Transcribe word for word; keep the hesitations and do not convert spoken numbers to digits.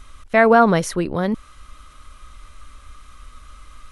Farewell, my sweet one.